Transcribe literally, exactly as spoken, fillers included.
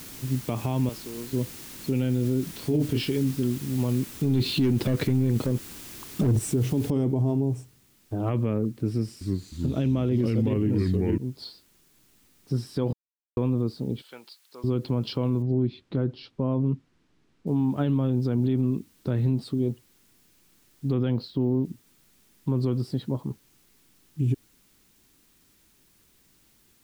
wie Bahamas oder so. So in eine tropische Insel, wo man nicht jeden Tag hingehen kann. Aber das ist ja schon teuer, Bahamas. Ja, aber das ist, das ist ein einmaliges Erlebnis. Und das ist ja auch Besonderes. Und ich finde, da sollte man schauen, wo ich Geld sparen, um einmal in seinem Leben dahin zu gehen. Da denkst du, man sollte es nicht machen.